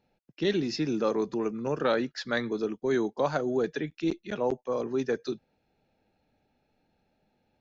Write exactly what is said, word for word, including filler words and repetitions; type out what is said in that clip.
Kelly Sildaru tuleb Norra X-mängudel koju kahe uue triki ja laupäeval võidetud